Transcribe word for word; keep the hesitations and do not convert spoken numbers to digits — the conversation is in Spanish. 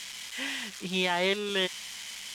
Y a él,